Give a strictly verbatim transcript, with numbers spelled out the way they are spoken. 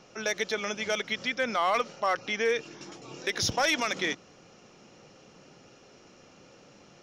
लेके चलने की गल की ते नाल पार्टी दे एक सिपाही बन के